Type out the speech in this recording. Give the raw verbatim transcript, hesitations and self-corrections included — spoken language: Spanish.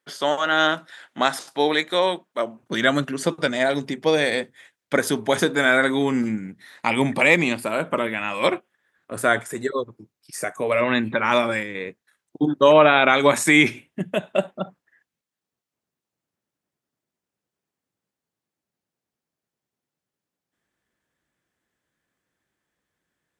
Personas, más público, pa pudiéramos incluso tener algún tipo de presupuesto y tener algún algún premio, ¿sabes? Para el ganador. O sea, qué sé yo, quizá cobrar una entrada de un dólar, algo así.